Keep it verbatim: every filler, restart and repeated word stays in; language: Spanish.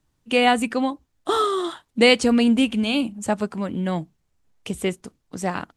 Quedé así como, ¡ah! De hecho, me indigné. O sea, fue como, no, ¿qué es esto? O sea,